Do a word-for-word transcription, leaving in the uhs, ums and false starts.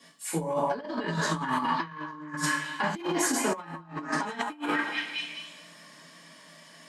for a little bit of time, and I think this is the right moment. And I think